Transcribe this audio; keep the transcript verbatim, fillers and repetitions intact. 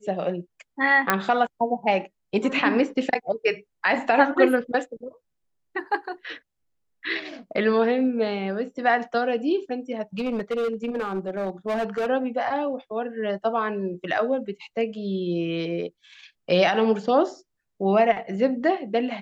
بس هقول ها. هنخلص حاجة حاجة. انت قولي. اتحمستي فجأة كده، عايزة تعرفي اتحمست. كله في نفس الوقت. المهم، بصي بقى الطارة دي، فانت هتجيبي الماتيريال دي من عند الراجل وهتجربي بقى. وحوار طبعا في الأول بتحتاجي آه، قلم رصاص وورق زبدة، ده اللي